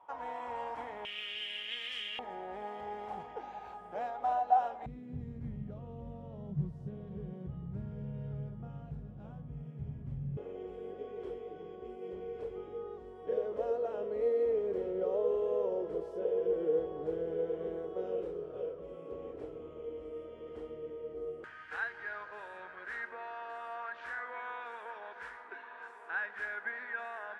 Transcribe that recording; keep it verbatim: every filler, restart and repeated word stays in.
اگه بیام